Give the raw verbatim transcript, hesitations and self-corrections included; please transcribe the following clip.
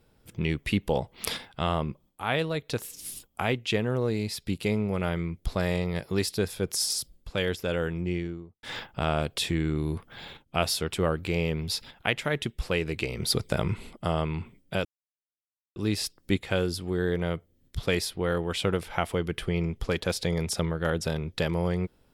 new people. Um, I like to, th- I generally speaking, when I'm playing, at least if it's players that are new uh, to us or to our games, I try to play the games with them. Um, at least because we're in a place where we're sort of halfway between playtesting in some regards and demoing